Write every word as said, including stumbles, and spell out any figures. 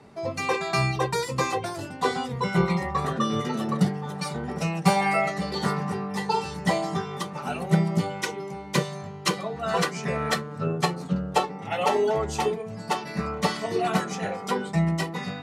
I don't want you to pull out her shackles.